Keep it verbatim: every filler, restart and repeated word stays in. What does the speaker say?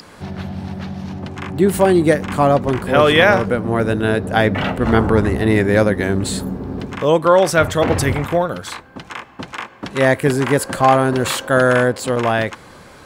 I do find you get caught up on collision yeah. a little bit more than uh, I remember in the, any of the other games. Little girls have trouble taking corners. Yeah, because it gets caught on their skirts or like